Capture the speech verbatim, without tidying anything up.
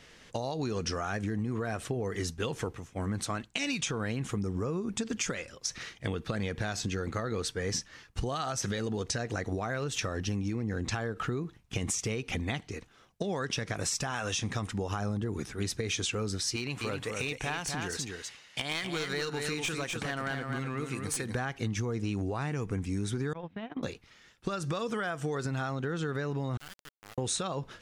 All-wheel drive, your new RAV four is built for performance on any terrain from the road to the trails. And with plenty of passenger and cargo space, plus available tech like wireless charging, you and your entire crew can stay connected. Or check out a stylish and comfortable Highlander with three spacious rows of seating for up to eight passengers. passengers. And, and with available, available features, features like the panoramic, like panoramic moonroof, moon you can sit back, enjoy the wide-open views with your whole family. Plus, both RAV fours and Highlanders are available in So,